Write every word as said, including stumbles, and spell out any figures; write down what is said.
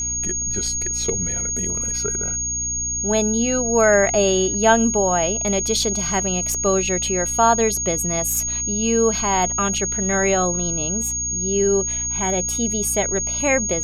get, just get so mad at me when I say that. When you were a young boy, in addition to having exposure to your father's business, you had entrepreneurial leanings. You had a T V set repair business.